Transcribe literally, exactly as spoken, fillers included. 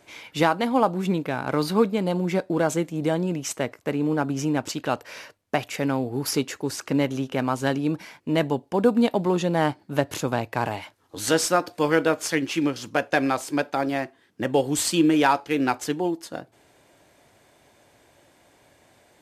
Žádného labužníka rozhodně nemůže urazit jídelní lístek, který mu nabízí například pečenou husičku s knedlíkem a zelím nebo podobně obložené vepřové karé. Lze snad pohrdat srnčím hřbetem na smetaně nebo husími játry na cibulce?